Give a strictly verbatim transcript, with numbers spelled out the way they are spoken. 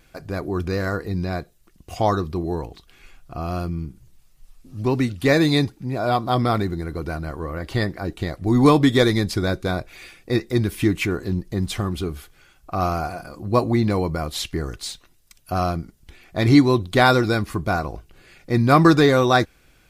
that were there in that part of the world. Um, we'll be getting in. I'm, I'm not even going to go down that road. I can't. I can't. We will be getting into that that in, in the future in in terms of uh, what we know about spirits. Um, and he will gather them for battle. In number they are like